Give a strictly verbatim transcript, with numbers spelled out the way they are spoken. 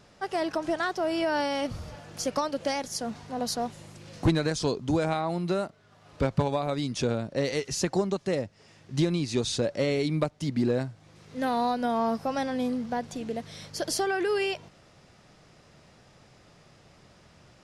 Ma che il campionato io è secondo, terzo, non lo so. Quindi adesso due round per provare a vincere. E, e secondo te Dionysios è imbattibile? No, no, come non è imbattibile? So, solo lui